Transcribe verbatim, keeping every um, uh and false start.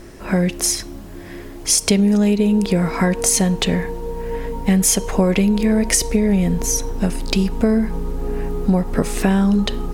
hertz, stimulating your heart center and supporting your experience of deeper, more profound